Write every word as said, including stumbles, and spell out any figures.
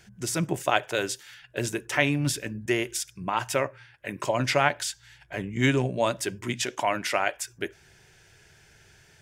The simple fact is, is that times and dates matter in contracts, and you don't want to breach a contract because